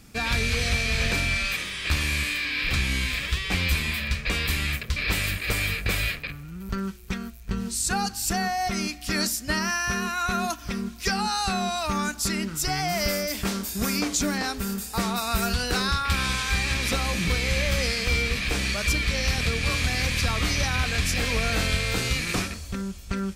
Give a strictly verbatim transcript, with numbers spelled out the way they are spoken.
So take us now, gone today. We dreamt our lives away, but together we'll make our reality work.